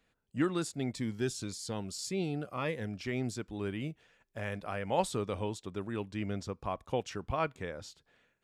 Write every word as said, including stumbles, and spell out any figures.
You're listening to This Is Some Scene. I am James Ippoliti, and I am also the host of the Real Demons of Pop Culture podcast.